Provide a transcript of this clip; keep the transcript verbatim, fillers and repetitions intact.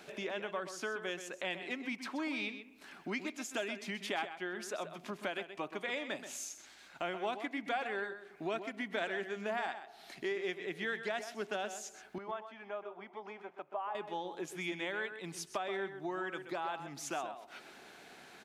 at the end of our service, and in between, we get to study two chapters of the prophetic book of Amos. I mean, what could be better? What could be better than that? If, if you're a guest with us, we want you to know that we believe that the Bible is the inerrant, inspired word of God himself.